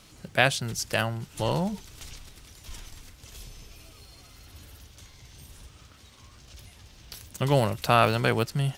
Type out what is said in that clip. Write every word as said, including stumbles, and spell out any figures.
The Bastion's down low. I'm going up top. Is anybody with me?